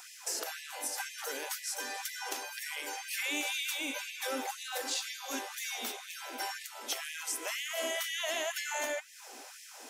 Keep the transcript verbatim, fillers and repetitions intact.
Thinking of what you would be just then.